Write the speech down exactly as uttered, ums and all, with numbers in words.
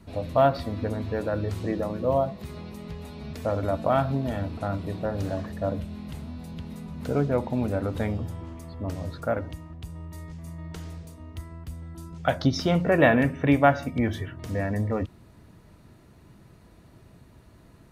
Papá, simplemente darle free download, dar la página y acá empieza la descarga. Pero yo como ya lo tengo, no lo descargo. Aquí siempre le dan el Free Basic User, le dan el login.